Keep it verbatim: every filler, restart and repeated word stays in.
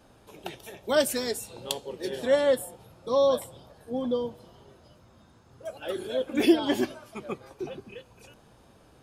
Jueces, no, en tres, dos, uno. Hay réplica.